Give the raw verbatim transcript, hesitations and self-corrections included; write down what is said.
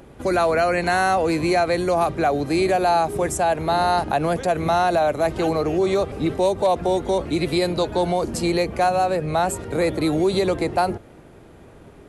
Colaborador en nada, hoy día verlos aplaudir a las Fuerzas Armadas, a nuestra Armada, la verdad es que es un orgullo y poco a poco ir viendo cómo Chile cada vez más retribuye lo que tanto